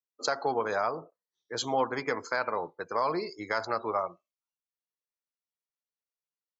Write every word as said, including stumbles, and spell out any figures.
El Chaco boreal és molt ric en ferro, petroli i gas natural.